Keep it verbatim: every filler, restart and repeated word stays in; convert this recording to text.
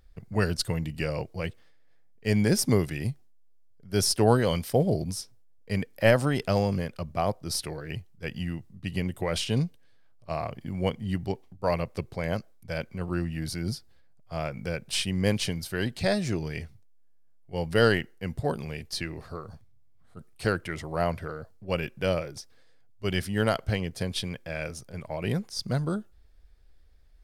where it's going to go. Like in this movie, the story unfolds, and every element about the story that you begin to question, uh, what you b- brought up the plant that Naru uses, uh, that she mentions very casually, well, very importantly to her, her characters around her, what it does. But if you're not paying attention as an audience member,